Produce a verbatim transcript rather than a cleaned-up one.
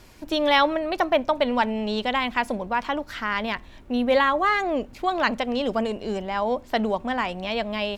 จริงแล้วมันไม่จำเป็นต้องเป็นวันนี้ก็ได้นะคะสมมติว่าถ้าลูกค้าเนี่ยมีเวลาว่างช่วงหลังจากนี้หรือวันอื่นๆแล้วสะดวกเมื่อไหร่อย่างเงี้ยยังไง